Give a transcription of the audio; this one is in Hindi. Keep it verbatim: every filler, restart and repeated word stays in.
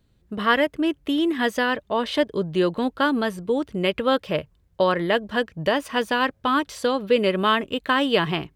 भारत में तीन हजार औषध उद्योगों का मजबूत नेटवर्क है और लगभग दस हजार पाँच सौ विनिर्माण इकाइयाँ हैं।